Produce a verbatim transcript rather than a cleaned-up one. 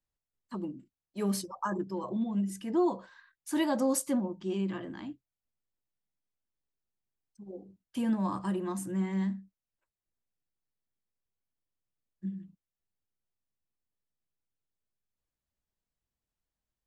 多分、容姿はあるとは思うんですけど、それがどうしても受け入れられないそうっていうのはありますね。うん。